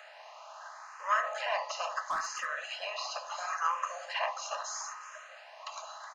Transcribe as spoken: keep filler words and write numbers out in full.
One tactic was to refuse to pay local taxes.